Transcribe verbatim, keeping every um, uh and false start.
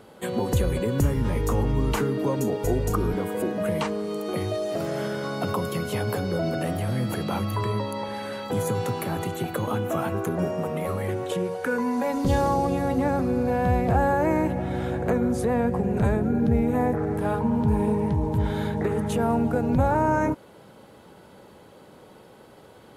Bầu trời đêm nay lại có mưa rơi qua một ô cửa đã phủ rèm. Em, anh còn chẳng dám khẳng định mình đã nhớ em về bao nhiêu đêm, nhưng sau tất cả thì chỉ có anh và anh tự một mình yêu em. Chỉ cần bên nhau như những ngày ấy, em sẽ cùng em đi hết tháng ngày, để trong cơn mơ